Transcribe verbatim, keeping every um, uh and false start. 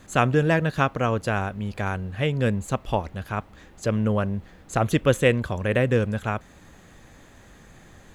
สามเดือนแรกนะครับเราจะมีการให้เงินซัพพอร์ตนะครับจำนวน สามสิบเปอร์เซ็นต์ ของรายได้เดิมนะครับ